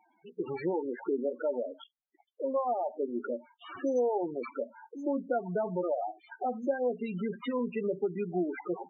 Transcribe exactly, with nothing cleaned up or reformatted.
женушкой ворковать. Лапонька, солнышко, будь так добра, отдай этой девчонке на побегушках